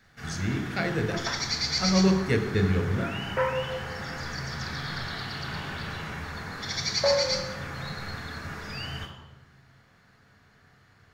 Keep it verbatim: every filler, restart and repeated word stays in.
müziği kaydeder. Analog gap deniyor buna.